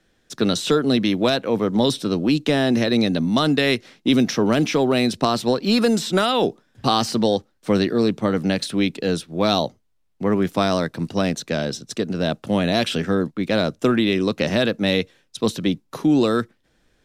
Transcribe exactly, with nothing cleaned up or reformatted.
It's going to certainly be wet over most of the weekend, heading into Monday. Even torrential rains possible, even snow possible for the early part of next week as well. Where do we file our complaints, guys? It's getting to that point. I actually heard we got a thirty-day look ahead at May. It's supposed to be cooler.